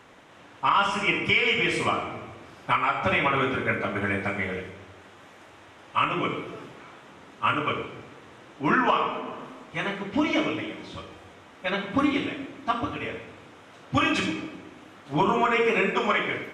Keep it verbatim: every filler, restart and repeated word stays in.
ஆசிரியர் கேலி பேசுவார். நான் அத்தனை அனுபவித்திருக்கேன் தம்பிகளே, தங்கைகளே. அனுபவம் அனுபவம் உள்வாங்க. எனக்கு புரியவில்லை என்று சொல்ல, எனக்கு புரியல, தப்பு கிடையாது, புரிஞ்சு ஒரு முறைக்கு ரெண்டு முறைக்கு